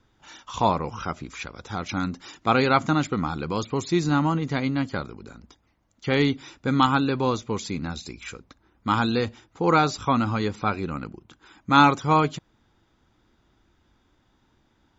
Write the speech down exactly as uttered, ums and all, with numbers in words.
خار و خفیف شود، هرچند برای رفتنش به محل بازپرسی زمانی تعیین نکرده بودند. کی به محل بازپرسی نزدیک شد. محل پر از خانه‌های فقیرانه بود. مردها